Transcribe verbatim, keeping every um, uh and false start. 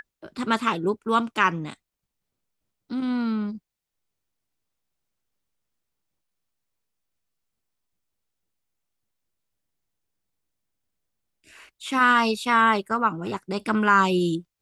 ถ้ามาถ่ายรูปร่วมกันน่ะอืมใช่ใช่ก็หวังว่าอยากได้กำไร